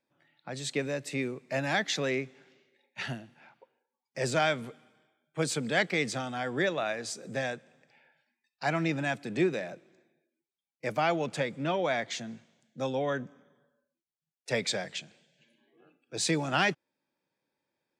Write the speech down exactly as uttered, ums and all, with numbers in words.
I just give that to you. And actually, as I've put some decades on, I realize that I don't even have to do that. If I will take no action, the Lord takes action. But see, when I